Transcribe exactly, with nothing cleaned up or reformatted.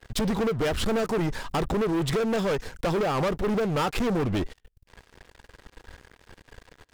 যদি কোনো ব্যবসা না করি আর কোনো রোজগার না হয় তাহলে আমার পরিবার না খেয়ে মরবে।